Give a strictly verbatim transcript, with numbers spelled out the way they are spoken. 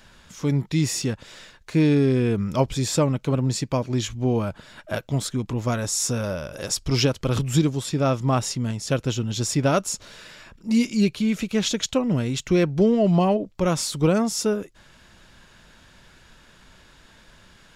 Foi notícia que a oposição na Câmara Municipal de Lisboa uh, conseguiu aprovar essa, esse projeto para reduzir a velocidade máxima em certas zonas da cidade. E, e aqui fica esta questão, não é? Isto é bom ou mau para a segurança?